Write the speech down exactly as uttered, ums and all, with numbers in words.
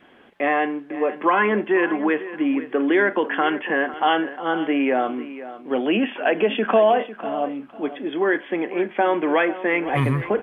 And what Brian did with the, the lyrical content on, on the um, release, I guess you call it, um, which is where it's singing, ain't found the right thing. I can put